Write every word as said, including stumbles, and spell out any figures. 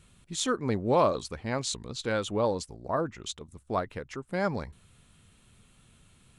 He certainly was the handsomest as well as the largest of the flycatcher family.